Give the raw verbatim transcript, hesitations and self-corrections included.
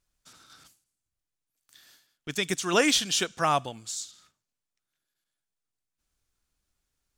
We think it's relationship problems.